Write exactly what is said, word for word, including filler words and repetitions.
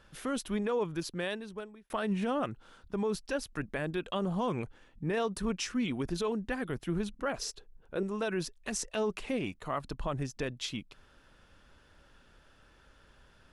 First we know of this man is when we find Jean, the most desperate bandit, unhung, nailed to a tree with his own dagger through his breast, and the letters S L K carved upon his dead cheek.